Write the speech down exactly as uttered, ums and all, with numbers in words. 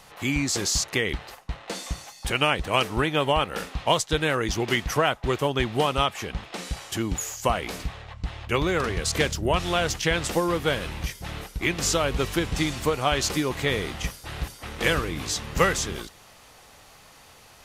He's escaped. Tonight on Ring of Honor, Austin Aries will be trapped with only one option: to fight. Delirious gets one last chance for revenge inside the fifteen foot high steel cage. Aries versus